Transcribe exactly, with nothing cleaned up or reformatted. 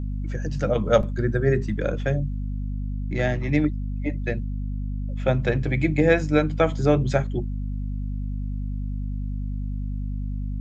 في حته الابجريدابيلتي بقى، فاهم؟ يعني ليميت جدا. فانت انت بتجيب جهاز لا انت تعرف تزود مساحته